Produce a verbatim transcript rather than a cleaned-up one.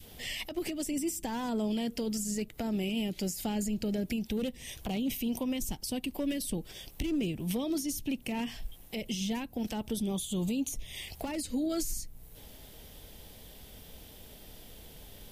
É porque vocês instalam, né, todos os equipamentos, fazem toda a pintura para, enfim, começar. Só que começou. Primeiro, vamos explicar, é, já contar para os nossos ouvintes quais ruas